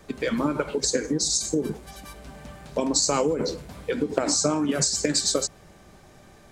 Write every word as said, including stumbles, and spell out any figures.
e demanda por serviços públicos, como saúde, educação e assistência social.